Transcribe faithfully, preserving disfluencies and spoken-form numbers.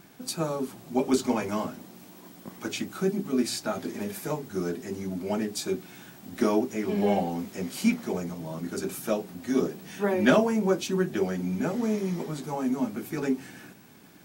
of what was going on, but you couldn't really stop it, and it felt good, and you wanted to go along mm-hmm. and keep going along because it felt good. Right. Knowing what you were doing, knowing what was going on, but feeling